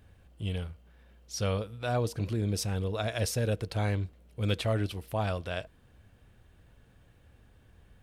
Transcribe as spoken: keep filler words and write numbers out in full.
you know. So that was completely mishandled. I, I said at the time when the charges were filed that